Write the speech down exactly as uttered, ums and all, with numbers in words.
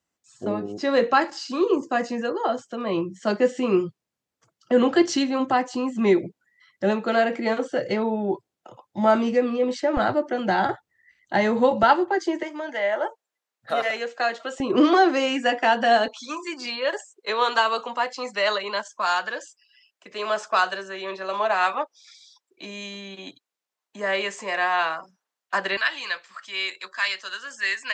Só que, O... deixa eu ver, patins, patins eu gosto também. Só que assim, eu nunca tive um patins meu. Eu lembro quando eu era criança, eu uma amiga minha me chamava pra andar, aí eu roubava o patins da irmã dela, e aí eu ficava, tipo assim, uma vez a cada quinze dias, eu andava com patins dela aí nas quadras, que tem umas quadras aí onde ela morava, e, e aí, assim, era adrenalina, porque eu caía todas as vezes, né?